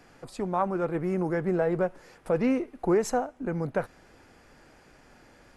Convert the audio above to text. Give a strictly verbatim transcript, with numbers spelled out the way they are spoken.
نفسي ومعاه مدربين وجايبين لعيبه، فدي كويسه للمنتخب.